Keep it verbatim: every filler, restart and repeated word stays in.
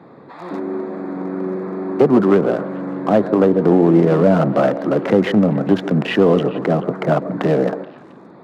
Edward River, isolated all year round by its location on the distant shores of the Gulf of Carpentaria,